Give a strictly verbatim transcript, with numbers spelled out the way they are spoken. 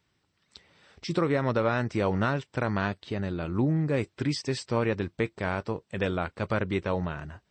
Ci troviamo davanti a un'altra macchia nella lunga e triste storia del peccato e della caparbietà umana.